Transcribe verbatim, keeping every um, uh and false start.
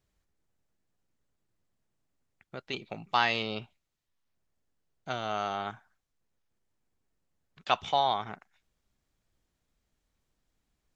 ปกติผมไปเอ่อกับพ่อฮะ